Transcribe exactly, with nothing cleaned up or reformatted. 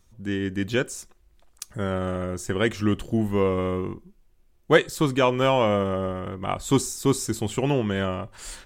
des, des Jets. Euh, c'est vrai que je le trouve... Euh... Ouais, Sauce Gardner, euh... bah, Sauce, Sauce c'est son surnom, mais euh...